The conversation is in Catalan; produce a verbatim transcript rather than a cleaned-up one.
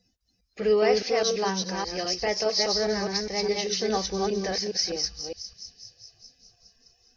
Produeix flors blanques i els pètals s'obren en estrella just en el punt d'intersecció.